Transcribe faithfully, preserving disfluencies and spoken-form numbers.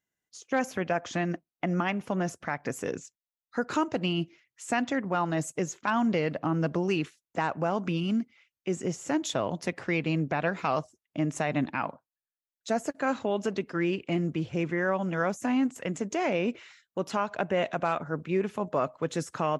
stress reduction, and mindfulness practices. Her company, Centered Wellness, is founded on the belief that well-being is essential to creating better health inside and out. Jessica holds a degree in behavioral neuroscience, and today we'll talk a bit about her beautiful book, which is called